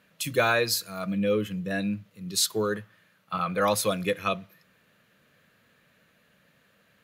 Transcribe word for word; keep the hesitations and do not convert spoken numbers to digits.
two guys, uh, Manoj and Ben, in Discord. Um, they're also on GitHub.